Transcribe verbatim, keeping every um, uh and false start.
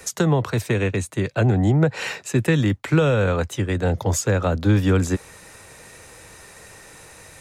Modestement préféré rester anonyme, c'était les pleurs tirés d'un concert à deux viols et